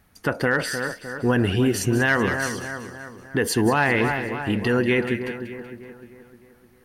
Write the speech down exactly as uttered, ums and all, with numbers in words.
stutters when he is nervous. That's why he delegated